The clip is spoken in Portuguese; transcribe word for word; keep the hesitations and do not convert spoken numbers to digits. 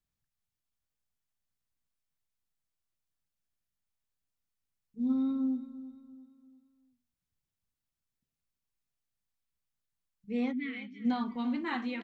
Hum, verdade. Não, combinado. E eu